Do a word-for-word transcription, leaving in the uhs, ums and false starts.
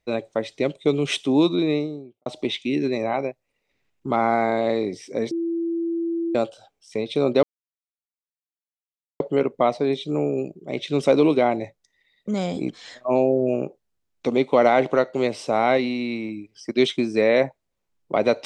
né, que faz tempo que eu não estudo, nem faço pesquisa, nem nada. Mas a gente não adianta. Se a gente não der o primeiro passo, a gente não, a gente não sai do lugar, né? Né? Então, tomei coragem para começar e, se Deus quiser, vai dar